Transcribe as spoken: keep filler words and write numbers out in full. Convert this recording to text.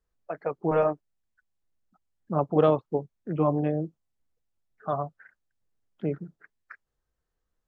अच्छा पूरा। हाँ पूरा उसको जो हमने। हाँ हाँ ठीक है।